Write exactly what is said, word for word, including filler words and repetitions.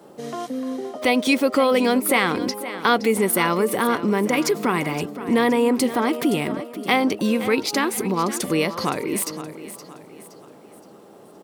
Thank you for calling on Sound. Our business hours are Monday to Friday, nine a.m. to five p.m, and you've reached us whilst we are closed.